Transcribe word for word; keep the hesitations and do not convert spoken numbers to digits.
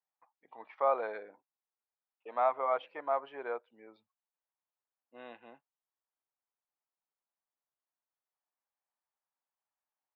Como que fala? É, queimava, eu acho que queimava direto mesmo. Uhum.